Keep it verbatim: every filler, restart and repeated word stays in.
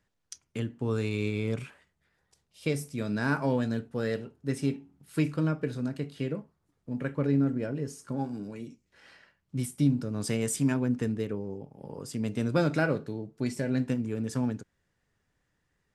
el poder gestionar o en el poder decir, fui con la persona que quiero, un recuerdo inolvidable es como muy distinto, no sé si me hago entender o, o si me entiendes. Bueno, claro, tú pudiste haberlo entendido en ese momento.